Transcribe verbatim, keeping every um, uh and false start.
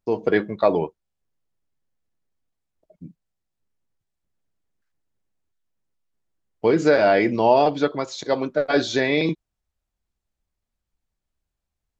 sofrer com calor. Pois é, aí nove já começa a chegar muita gente.